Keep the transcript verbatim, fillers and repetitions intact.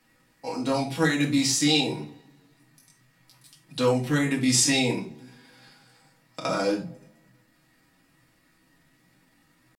Don't pray to be seen. Don't pray to be seen. Uh,